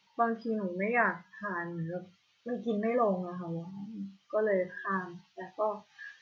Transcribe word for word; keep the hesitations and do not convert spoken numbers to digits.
บางทีหนูไม่อยากทานเหมือนแบบมันกินไม่ลงอะค่ะหวานก็เลยข้ามแต่ก็